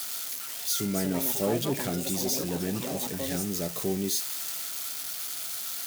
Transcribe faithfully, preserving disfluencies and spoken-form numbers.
Zu meiner Freude kam dieses Element auch in Herrn Sacconis